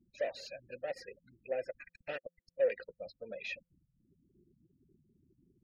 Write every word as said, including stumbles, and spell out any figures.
Frost-centered Bassett implies a profound historical transformation.